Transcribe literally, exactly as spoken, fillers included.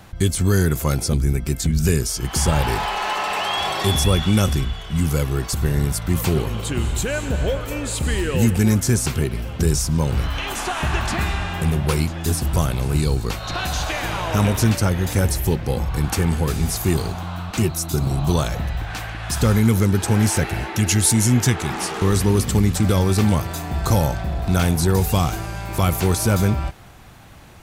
It's rare to find something that gets you this excited. It's like nothing you've ever experienced before. To Tim Hortons Field. You've been anticipating this moment. Inside the ten. And the wait is finally over. Touchdown. Hamilton Tiger Cats football in Tim Hortons Field. It's the new black. Starting November twenty-second, get your season tickets for as low as twenty-two dollars a month. Call nine zero five, five four seven,